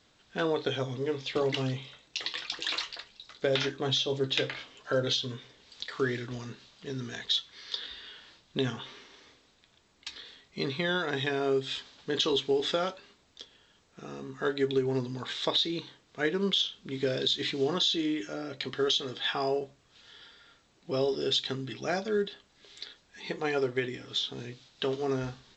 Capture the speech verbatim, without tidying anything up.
And what the hell, I'm going to throw my Badger, my Silvertip Artisan created one in the mix. Now, in here I have Mitchell's Wool Fat, um, arguably one of the more fussy items. You guys, if you want to see a comparison of how well this can be lathered, hit my other videos. I don't want to